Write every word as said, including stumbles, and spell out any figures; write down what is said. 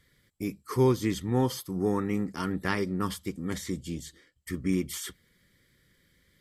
It causes most warning and diagnostic messages to be displayed.